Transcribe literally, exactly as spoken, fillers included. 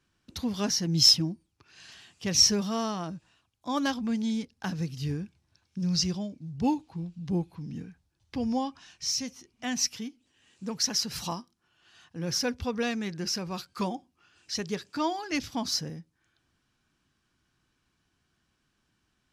trouvera sa mission, qu'elle sera en harmonie avec Dieu, nous irons beaucoup, beaucoup mieux. Pour moi, c'est inscrit, donc ça se fera. Le seul problème est de savoir quand, c'est-à-dire quand les Français